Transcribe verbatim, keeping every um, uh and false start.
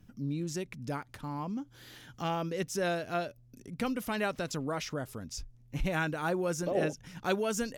music dot com. Um, it's a, a come to find out that's a Rush reference. And I wasn't oh. as I wasn't